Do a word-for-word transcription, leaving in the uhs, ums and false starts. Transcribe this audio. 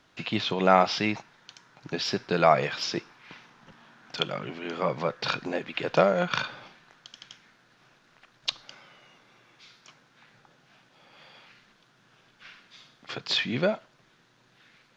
cliquez sur lancer le site de l'A R C. Cela ouvrira votre navigateur. Faites suivant.